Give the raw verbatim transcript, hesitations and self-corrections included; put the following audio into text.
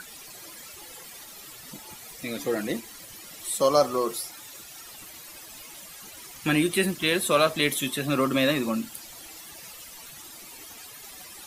ఇంకా చూడండి solar roads మనం యూజ్ చేసిన ప్లేట్స్ సోలార్ ప్లేట్స్ యూజ్ చేసిన రోడ్డు మీద ఇదిగోండి